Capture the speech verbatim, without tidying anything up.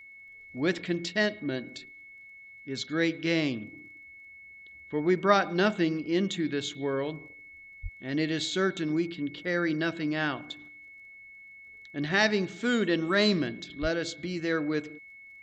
with contentment is great gain. For we brought nothing into this world, and it is certain we can carry nothing out. And having food and raiment, let us be therewith